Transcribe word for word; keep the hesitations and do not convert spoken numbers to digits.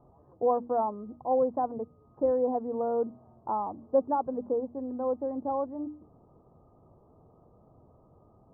or from always having to carry a heavy load. Um, that's not been the case in military intelligence.